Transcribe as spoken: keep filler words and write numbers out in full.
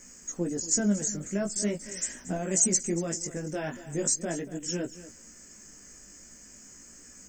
в ходе с ценами, с инфляцией. Российские власти, когда верстали бюджет